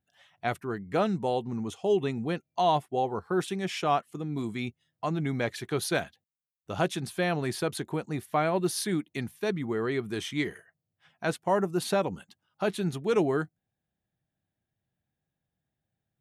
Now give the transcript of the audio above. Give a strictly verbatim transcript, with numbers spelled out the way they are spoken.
after a gun Baldwin was holding went off while rehearsing a shot for the movie on the New Mexico set. The Hutchins family subsequently filed a suit in February of this year. As part of the settlement, Hutchins' widower